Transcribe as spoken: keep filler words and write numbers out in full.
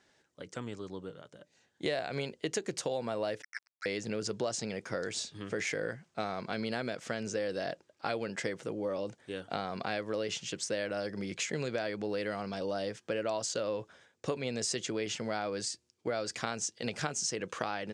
Like, tell me a little bit about that. Yeah, I mean, it took a toll on my life ways, and it was a blessing and a curse, mm-hmm. for sure. Um, I mean, I met friends there that I wouldn't trade for the world. Yeah. Um, I have relationships there that are going to be extremely valuable later on in my life, but it also put me in this situation where I was where I was const- in a constant state of pride.